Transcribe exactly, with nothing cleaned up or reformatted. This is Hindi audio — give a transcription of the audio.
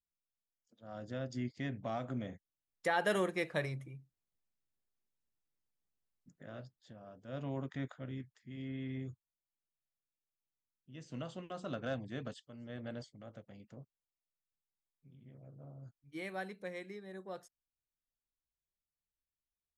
राजा जी के बाग में। चादर ओढ़ के खड़ी थी। यार चादर ओढ़ के खड़ी थी। ये सुना सुना सा लग रहा है मुझे, बचपन में मैंने सुना था कहीं तो। ये वाला। ये वाली पहेली मेरे को अक्सर